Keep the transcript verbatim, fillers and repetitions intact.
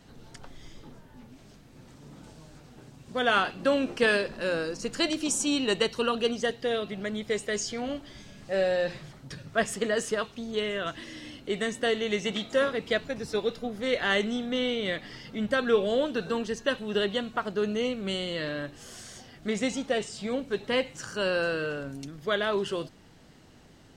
Voilà, donc euh, c'est très difficile d'être l'organisateur d'une manifestation, euh, de passer la serpillière et d'installer les éditeurs, et puis après de se retrouver à animer une table ronde. Donc j'espère que vous voudrez bien me pardonner mes, euh, mes hésitations, peut-être, euh, voilà, aujourd'hui.